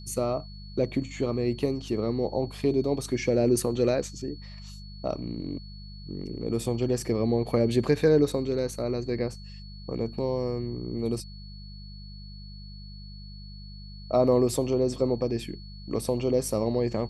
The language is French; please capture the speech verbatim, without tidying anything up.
ça, la culture américaine qui est vraiment ancrée dedans, parce que je suis allé à Los Angeles aussi. Euh, Los Angeles qui est vraiment incroyable. J'ai préféré Los Angeles à Las Vegas. Honnêtement, euh, Los- ah non, Los Angeles, vraiment pas déçu. Los Angeles, ça a vraiment été incroyable.